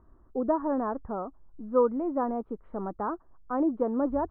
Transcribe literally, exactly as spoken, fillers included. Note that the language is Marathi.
उदाहरणार्थ जोडले जाण्याची क्षमता आणि जन्मजात